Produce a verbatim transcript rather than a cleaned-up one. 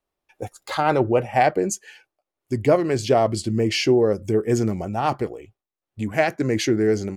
That's kind of what happens. The government's job is to make sure there isn't a monopoly. You have to make sure there isn't a